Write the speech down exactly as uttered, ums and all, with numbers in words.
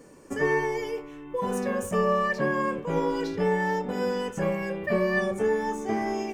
Day was to certain poor shepherds in fields a say,